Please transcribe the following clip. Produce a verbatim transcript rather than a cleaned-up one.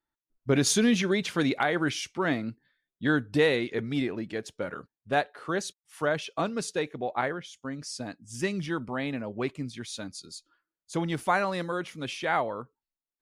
But as soon as you reach for the Irish Spring, your day immediately gets better. That crisp, fresh, unmistakable Irish Spring scent zings your brain and awakens your senses. So when you finally emerge from the shower,